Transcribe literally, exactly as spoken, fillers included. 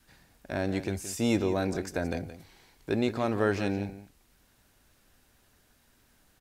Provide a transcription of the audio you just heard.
and you can see the lens extending. The Nikon version